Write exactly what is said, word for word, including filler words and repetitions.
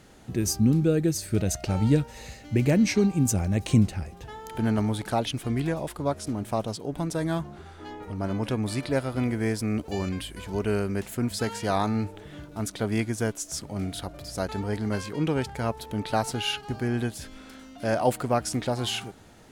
des Nürnbergers für das Klavier begann schon in seiner Kindheit. Ich bin in einer musikalischen Familie aufgewachsen. Mein Vater ist Opernsänger und meine Mutter Musiklehrerin gewesen. Und ich wurde mit fünf, sechs Jahren ans Klavier gesetzt und habe seitdem regelmäßig Unterricht gehabt. Bin klassisch gebildet, äh, aufgewachsen, klassisch